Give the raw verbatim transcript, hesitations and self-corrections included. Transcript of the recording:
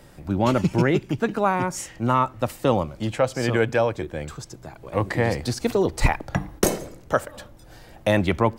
We want to break the glass, not the filament. You trust me so to do a delicate thing? Twist it that way. Okay. Just, just give it a little tap. Perfect. And you broke